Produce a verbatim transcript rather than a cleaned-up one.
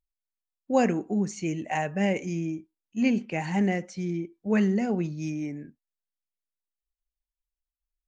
ورؤوس الآباء للكهنة واللاويين.